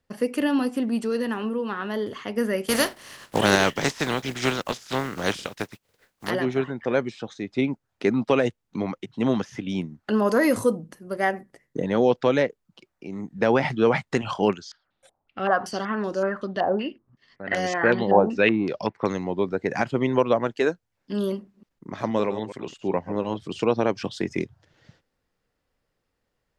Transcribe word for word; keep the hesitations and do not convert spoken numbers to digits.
على فكرة مايكل بي جوردن عمره ما عمل حاجة زي كده. وانا بحس ان مايكل بي جوردن اصلا معلش قطعتك مايكل بي جوردن طالع بالشخصيتين كأنه طالع مم... اتنين ممثلين. الموضوع يخض بجد يعني، هو طالع ده واحد وده واحد تاني خالص. اه لا بصراحة الموضوع يخض قوي. انا مش فاهم هو ازاي اتقن الموضوع ده كده. عارفه مين برضه عمل كده؟ مين؟ محمد رمضان في الاسطوره. محمد رمضان في الاسطوره طالع بشخصيتين.